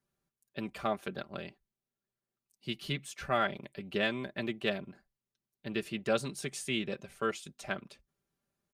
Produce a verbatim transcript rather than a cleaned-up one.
and confidently. He keeps trying again and again, and if he doesn't succeed at the first attempt,